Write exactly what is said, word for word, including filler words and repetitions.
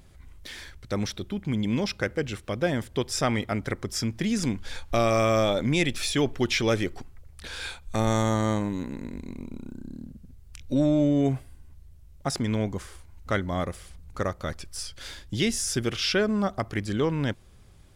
Потому что тут мы немножко, опять же, впадаем в тот самый антропоцентризм, э, мерить все по человеку. Э, у осьминогов, кальмаров, каракатиц есть совершенно определенная